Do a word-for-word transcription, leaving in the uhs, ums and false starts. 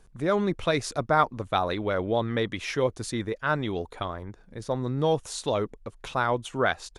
The only place about the valley where one may be sure to see the annual kind is on the north slope of Cloud's Rest,